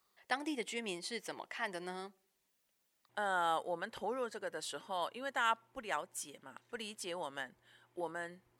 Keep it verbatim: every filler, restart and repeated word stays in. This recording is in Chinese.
当地的居民是怎么看的呢？呃，我们投入这个的时候，因为大家不了解嘛，不理解我们，我们